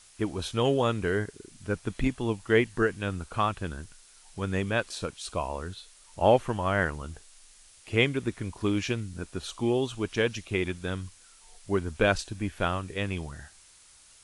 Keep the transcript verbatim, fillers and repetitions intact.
It was no wonder that the people of Great Britain and the Continent, when they met such scholars, all from Ireland, came to the conclusion that the schools which educated them were the best to be found anywhere.